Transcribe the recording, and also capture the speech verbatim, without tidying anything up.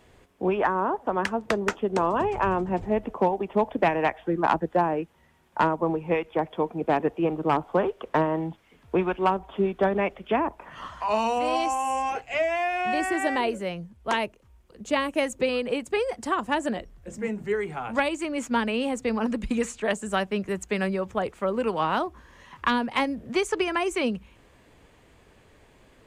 We are. So my husband Richard and I um, have heard the call. We talked about it actually the other day uh, when we heard Jack talking about it at the end of last week, and we would love to donate to Jack. Oh, this, this is amazing. Like, Jack has been, it's been tough, hasn't it? It's been very hard. Raising this money has been one of the biggest stresses, I think, that's been on your plate for a little while. Um, and this will be amazing.